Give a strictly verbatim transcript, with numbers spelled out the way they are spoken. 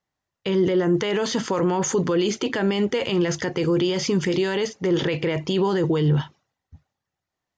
El delantero se formó futbolísticamente en las categorías inferiores del Recreativo de Huelva.